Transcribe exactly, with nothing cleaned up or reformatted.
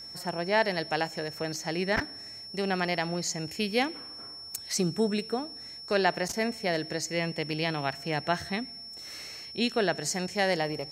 Desarrollar en el Palacio de Fuensalida de una manera muy sencilla, sin público, con la presencia del presidente Emiliano García Paje y con la presencia de la directora